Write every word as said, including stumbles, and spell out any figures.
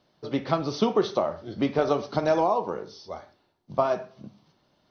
becomes a superstar because of Canelo Alvarez. Right. But